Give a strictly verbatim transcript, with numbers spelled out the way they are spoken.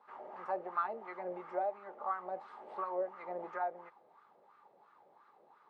inside your mind, you're going to be driving your car much slower. You're going to be driving